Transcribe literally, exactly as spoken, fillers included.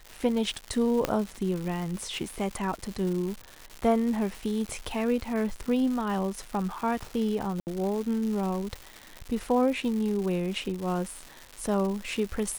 finished two of the errands she set out to do. Then her feet carried her three miles from Hartley on the Walden Road before she knew where she was, so she proceeded